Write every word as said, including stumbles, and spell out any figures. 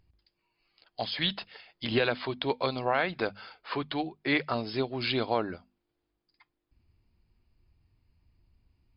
Ensuite, il y a la photo OnRide, photo et un zéro G roll.